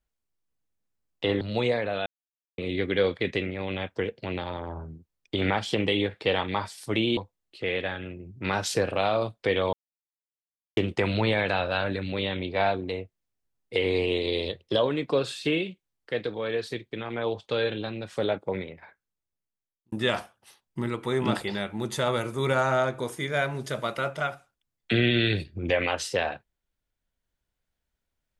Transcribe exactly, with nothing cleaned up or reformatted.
Él muy agradable. y Yo creo que tenía una, pre- una imagen de ellos que eran más fríos, que eran más cerrados, pero gente muy agradable, muy amigable. Eh, lo único sí que te podría decir que no me gustó de Irlanda fue la comida. Ya, me lo puedo Mm, imaginar. Mucha verdura cocida, mucha patata. mm, demasiado.